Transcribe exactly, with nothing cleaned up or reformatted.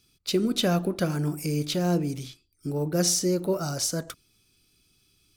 Kimu kyakutaano ekyabiri ng'ogasseeko asatu.